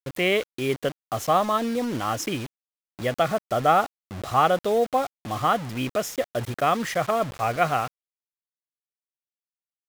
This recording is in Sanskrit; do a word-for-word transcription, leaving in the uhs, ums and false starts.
कृते एतत् असामान्यं नासीत्, यतः तदा भारतोपमहाद्वीपस्य अधिकांशः भागः